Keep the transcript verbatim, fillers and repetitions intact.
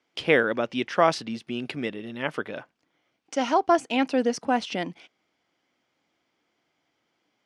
care about the atrocities being committed in Africa? To help us answer this question,